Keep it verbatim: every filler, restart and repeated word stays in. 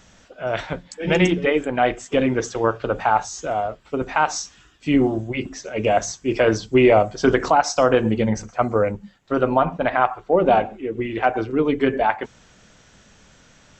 uh, many days and nights getting this to work for the past uh, for the past few weeks, I guess, because we uh, so the class started in the beginning of September, and for the month and a half before that, we had this really good back and